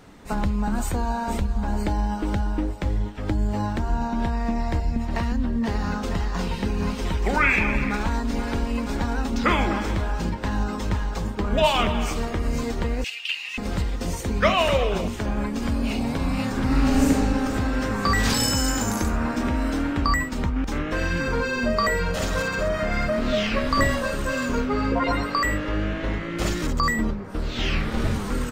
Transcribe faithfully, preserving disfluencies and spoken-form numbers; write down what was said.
by my side, my love, alive. And now I hear three, my name, two, one, go!